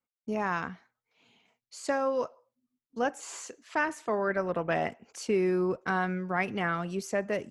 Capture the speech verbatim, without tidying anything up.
Yeah. So let's fast forward a little bit to um, right now. You said that